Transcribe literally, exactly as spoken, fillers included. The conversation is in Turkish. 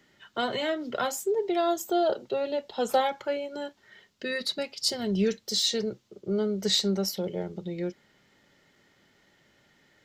A- Yani aslında biraz da böyle pazar payını büyütmek için hani yurt dışının dışında söylüyorum bunu. Yurt